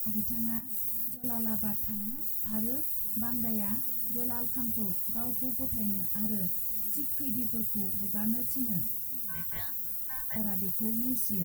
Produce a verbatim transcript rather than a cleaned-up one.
बिथाङा जलालाबाद थाङो आरो बान्दाया जलाल खानखौ गावखौ गथायनो आरो सिख खैदीफोरखौ हगारनो थिनो। मानोना राजाया बेखौ नेवसियो।